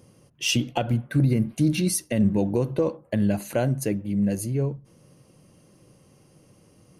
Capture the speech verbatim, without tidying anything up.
Ŝi abiturientiĝis en Bogoto en la franca gimnazio.